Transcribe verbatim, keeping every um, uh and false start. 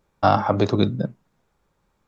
آه، حبيته جدا.